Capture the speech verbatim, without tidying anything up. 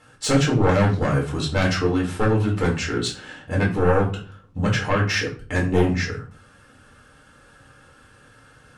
Such a wild life was naturally full of adventures and involved much hardship and danger.